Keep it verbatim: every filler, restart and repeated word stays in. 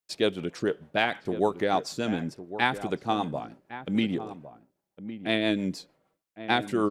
scheduled a trip back to work out Simmons after the combine, immediately. And after